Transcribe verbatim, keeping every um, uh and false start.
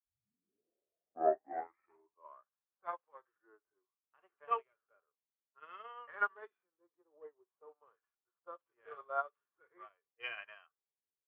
World War shows are. South Park is good too. I think Family Guy's better. Uh, Animation, they get away with so much. The stuff that yeah. they're allowed to say. Right. Yeah, I know.